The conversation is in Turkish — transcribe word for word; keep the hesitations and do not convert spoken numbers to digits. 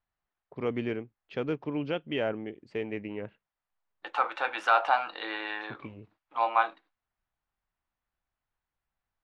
Kurabilirim. Çadır kurulacak bir yer mi senin dediğin yer? E tabii tabii zaten e, Çok iyi. normal